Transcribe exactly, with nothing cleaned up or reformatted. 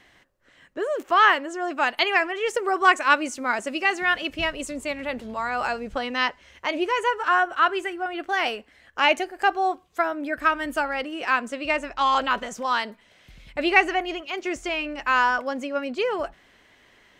This is fun. This is really fun. Anyway, I'm going to do some Roblox obbies tomorrow. So if you guys are around eight p m Eastern Standard Time tomorrow, I will be playing that. And if you guys have um, obbies that you want me to play, I took a couple from your comments already. Um, so if you guys have, oh, not this one. If you guys have anything interesting, uh, ones that you want me to do,